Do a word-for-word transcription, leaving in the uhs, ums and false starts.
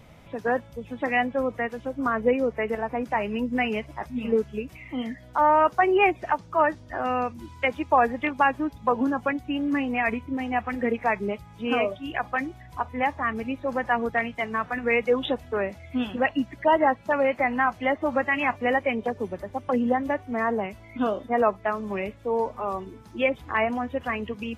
सगळं जसं सगळ्यांचं होतंय तसंच माझंही होतंय, ज्याला काही टायमिंग नाहीयेत ऍब्सोल्युटली. पण येस ऑफकोर्स त्याची पॉझिटिव्ह बाजू बघून आपण तीन महिने अडीच महिने आपण घरी काढलेत, जी आहे की आपण आपल्या फॅमिली सोबत आहोत आणि त्यांना आपण वेळ देऊ शकतोय, किंवा इतका जास्त वेळ त्यांना आपल्यासोबत आणि आपल्याला त्यांच्यासोबत असा पहिल्यांदाच मिळालाय या लॉकडाऊनमुळे. So yes, I am also trying to be